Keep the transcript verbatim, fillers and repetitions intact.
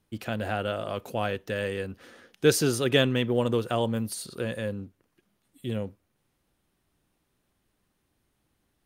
he kind of had a, a quiet day. And this is, again, maybe one of those elements, and, and you know,